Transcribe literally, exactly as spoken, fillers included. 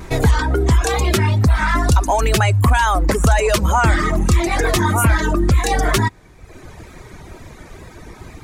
I'm owning my crown, cause I am her.